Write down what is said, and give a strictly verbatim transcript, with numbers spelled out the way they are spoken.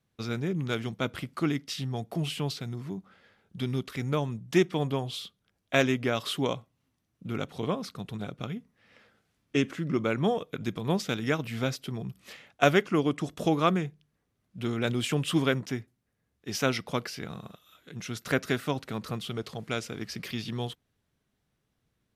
années, nous n'avions pas pris collectivement conscience à nouveau de notre énorme dépendance à l'égard soit de la province, quand on est à Paris, et plus globalement, dépendance à l'égard du vaste monde. Avec le retour programmé de la notion de souveraineté. Et ça, je crois que c'est un, une chose très très forte qui est en train de se mettre en place avec ces crises immenses